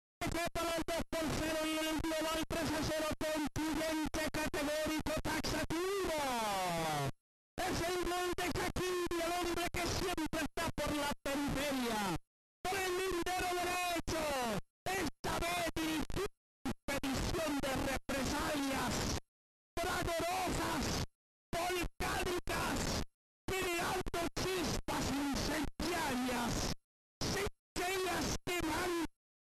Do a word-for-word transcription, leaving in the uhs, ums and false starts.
para el dos por cero y el global tres a cero contribuyente categórico taxativo. Es el gol de Shaqiri, el hombre que siempre está por la periferia, por el lindero derecho. Esta vez dirigió una expedición de represalias fragorosas, volcánicas, tirando chispas incendiarias, centellas que van